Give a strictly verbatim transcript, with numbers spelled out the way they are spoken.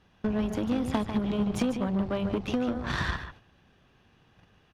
रहेछ कि साथीहरूले जे भन्नुभएको थियो